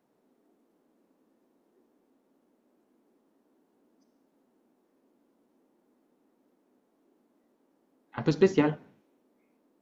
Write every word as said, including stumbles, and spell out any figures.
Un peu spécial.